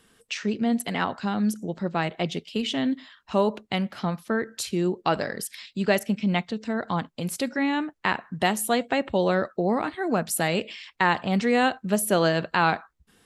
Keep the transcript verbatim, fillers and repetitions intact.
treatments and outcomes will provide education, hope, and comfort to others. You guys can connect with her on Instagram at Best Life Bipolar or on her website at Andrea Vasiliev at